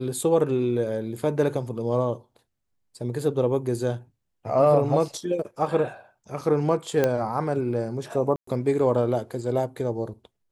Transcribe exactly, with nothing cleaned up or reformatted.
السوبر اللي فات ده اللي كان في الامارات، سامي كسب ضربات جزاء اخر اه حصل. الماتش. اخر اخر الماتش عمل مشكله برضه، كان بيجري ورا لا كذا لاعب كده برضه.